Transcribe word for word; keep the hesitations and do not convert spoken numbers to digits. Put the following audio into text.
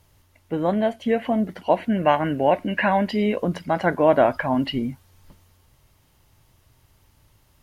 Besonders hiervon betroffen waren Wharton County und Matagorda County.